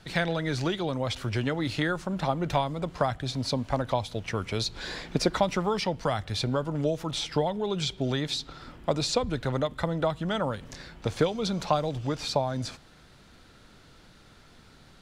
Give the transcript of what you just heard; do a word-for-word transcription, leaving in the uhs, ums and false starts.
Handling is legal in West Virginia. We hear from time to time of the practice in some Pentecostal churches. It's a controversial practice, and Reverend Wolford's strong religious beliefs are the subject of an upcoming documentary. The film is entitled With Signs.